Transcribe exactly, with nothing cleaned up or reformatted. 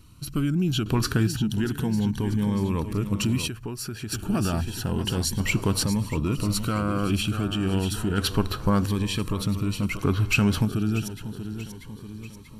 Jest pewien mit, że Polska jest wielką montownią Europy. Oczywiście w Polsce się składa cały czas na przykład samochody. Polska, jeśli chodzi o swój eksport, ponad dwadzieścia procent to jest na przykład przemysł motoryzacyjny.